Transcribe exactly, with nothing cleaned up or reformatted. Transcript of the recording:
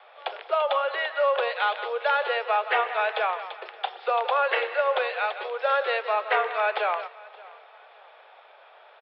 Somali, the way I could never conquer.